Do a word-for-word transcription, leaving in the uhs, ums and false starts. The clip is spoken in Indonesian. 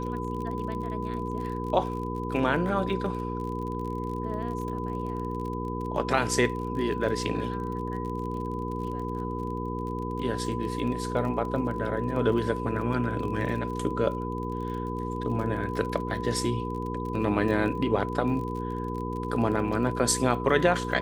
cuma singgah di bandaranya aja. Oh, kemana waktu itu? Ke Surabaya. Oh, transit di, dari sini. Uh, transitnya di Batam. Iya sih, di sini sekarang Batam bandaranya udah bisa kemana-mana, lumayan enak juga. Cuman ya tetap aja sih namanya di Batam kemana-mana, ke Singapura aja kayak